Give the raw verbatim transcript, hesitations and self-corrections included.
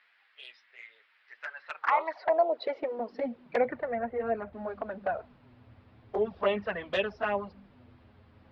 este, que está en Star Plus. Ay, me suena muchísimo, sí. Creo que también ha sido de las muy comentadas. Un Friends a la inversa, un